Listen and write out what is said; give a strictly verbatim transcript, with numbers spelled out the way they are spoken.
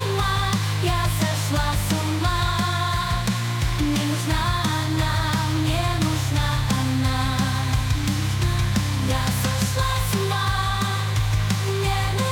Я сошла с ума. Не нужна она, мне нужна она. Я сошла с ума.